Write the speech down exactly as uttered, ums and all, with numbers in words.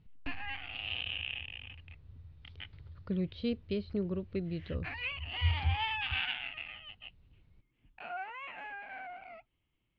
включи песню группы битлз.